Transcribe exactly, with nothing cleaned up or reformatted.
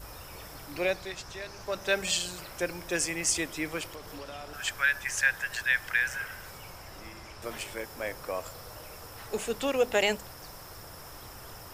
Durante este ano, contamos ter muitas iniciativas para comemorar os quarenta e sete anos da empresa e vamos ver como é que corre. O futuro aparente